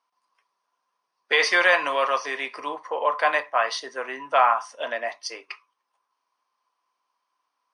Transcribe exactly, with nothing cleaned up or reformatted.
Beth yw'r enw a roddir i grŵp o organebau sydd o'r un fath yn enetig?